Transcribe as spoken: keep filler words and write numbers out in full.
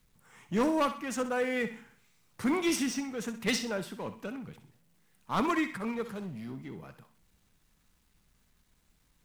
여호와께서 나의 분깃이신 것을 대신할 수가 없다는 것입니다. 아무리 강력한 유혹이 와도.